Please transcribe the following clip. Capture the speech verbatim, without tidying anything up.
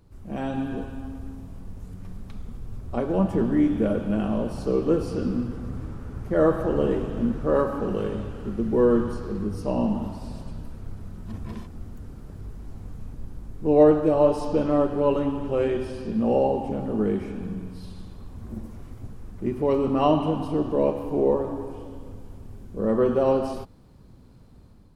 And I want to read that now, so listen carefully and prayerfully to the words of the psalmist. Lord, thou hast been our dwelling place in all generations. Before the mountains were brought forth, wherever thou hast